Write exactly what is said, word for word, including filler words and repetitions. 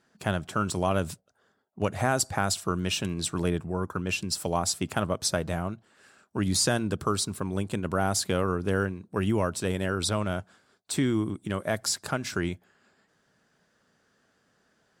kind of turns a lot of what has passed for missions-related work or missions philosophy kind of upside down, where you send the person from Lincoln, Nebraska, or there in where you are today in Arizona to, you know, X country.